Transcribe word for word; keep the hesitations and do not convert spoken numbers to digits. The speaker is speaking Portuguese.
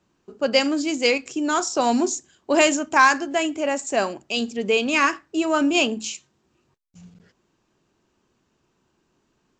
podemos dizer que nós somos o resultado da interação entre o D N A e o ambiente.